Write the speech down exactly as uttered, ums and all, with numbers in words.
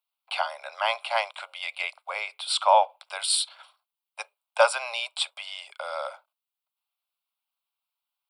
kind, and mankind could be a gateway to sculpt. There's, it doesn't need to be uh,